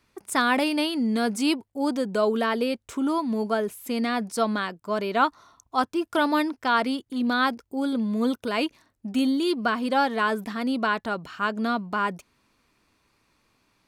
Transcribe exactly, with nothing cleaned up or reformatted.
चाँडै नै नजिब उद दौलाले ठुलो मुगल सेना जम्मा गरेर अतिक्रमणकारी इमाद उल मुल्कलाई दिल्लीबाहिर राजधानीबाट भाग्न बाध्य।